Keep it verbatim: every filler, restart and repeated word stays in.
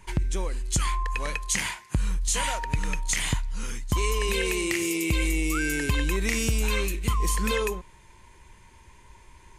Jordan. What? Shut up, nigga. Yeah, you dig? It's Lil